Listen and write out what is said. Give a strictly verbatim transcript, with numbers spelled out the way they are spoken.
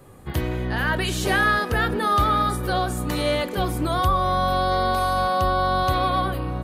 Aby siam pragnosť to snieg to znoj.